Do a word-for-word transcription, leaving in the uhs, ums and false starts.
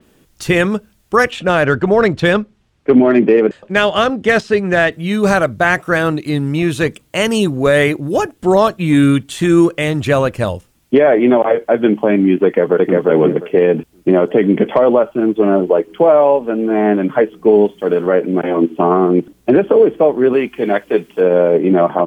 Tim Brettschneider. Good morning, Tim. Good morning, David. Now, I'm guessing that you had a background in music anyway. What brought you to Angelic Health? Yeah, you know, I, I've been playing music ever since I was a kid. You know, taking guitar lessons when I was like twelve, and then in high school started writing my own songs. And this always felt really connected to, you know, how